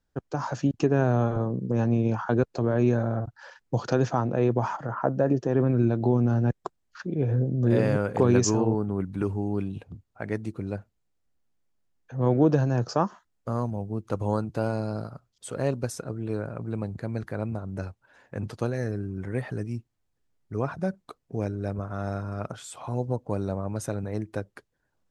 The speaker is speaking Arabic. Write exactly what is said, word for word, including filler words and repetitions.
بتاعها فيه كده، يعني حاجات طبيعية مختلفة عن أي بحر. حد قال لي تقريبا اللاجونة هناك في- آه كويسة اللاجون والبلو هول، الحاجات دي كلها. وموجودة هناك، صح؟ اه موجود. طب هو انت، سؤال بس قبل قبل ما نكمل كلامنا عن دهب، انت طالع الرحلة دي لوحدك ولا مع صحابك ولا مع مثلا عيلتك؟